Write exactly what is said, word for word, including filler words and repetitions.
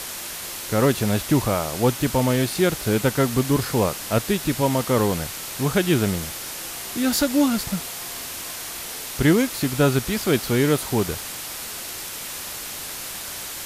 Короче, Настюха, вот типа мое сердце, это как бы дуршлаг, а ты типа макароны. Выходи за меня. Я согласна. Привык всегда записывать свои расходы.